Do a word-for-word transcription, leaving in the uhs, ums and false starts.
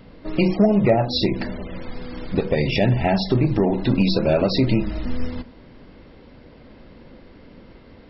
If one got sick, the patient has to be brought to Isabela City.